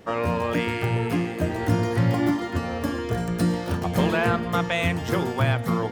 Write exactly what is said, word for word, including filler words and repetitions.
I pulled out my banjo after a